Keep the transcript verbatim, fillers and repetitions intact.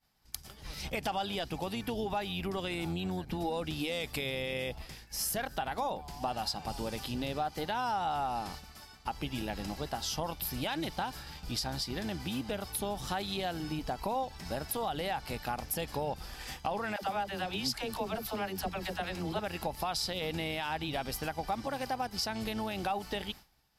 Eta baliatuko ditugu bai hirurogei minutu horiek e, zertarako, bada zapatuarekin batera apirilaren hogeita sortzian eta izan ziren bi bertso jaialditako bertso aleak ekartzeko. Aurren eta bat eta Bizkaiko bertsolari txapelketaren udaberriko faseen arira bestelako kanporaketa bat izan genuen gautegi